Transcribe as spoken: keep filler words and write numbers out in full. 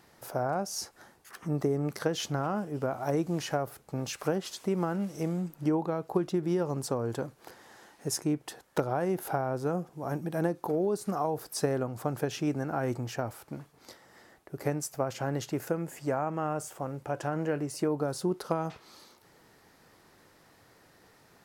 Vers, in dem Krishna über Eigenschaften spricht, die man im Yoga kultivieren sollte. Es gibt drei Verse mit einer großen Aufzählung von verschiedenen Eigenschaften. Du kennst wahrscheinlich die fünf Yamas von Patanjalis Yoga Sutra.